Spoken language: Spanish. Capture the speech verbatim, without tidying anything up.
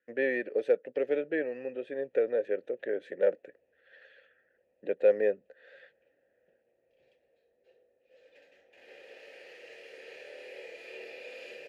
Vivir, o sea, tú prefieres vivir un mundo sin internet, ¿cierto? Que sin arte. Yo también.